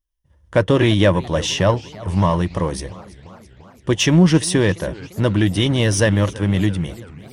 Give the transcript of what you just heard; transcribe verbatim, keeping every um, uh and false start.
которые я воплощал в малой прозе. Почему же все это наблюдение за мертвыми людьми?